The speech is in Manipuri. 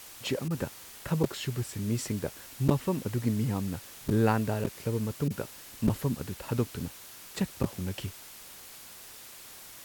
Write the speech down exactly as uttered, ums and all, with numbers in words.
ꯔꯥꯖ꯭ꯌ ꯑꯃꯗ ꯊꯕꯛ ꯁꯨꯕ ꯁꯤꯟꯃꯤꯁꯤꯡꯗ ꯃꯐꯝ ꯑꯗꯨꯒꯤ ꯃꯤꯌꯥꯝꯅ ꯂꯥꯟꯗꯥꯔꯛꯂꯕ ꯃꯇꯨꯡꯗ ꯃꯐꯝ ꯑꯗꯨ ꯊꯥꯗꯣꯛꯇꯨꯅ ꯆꯠꯄ ꯍꯧꯅꯈꯤ꯫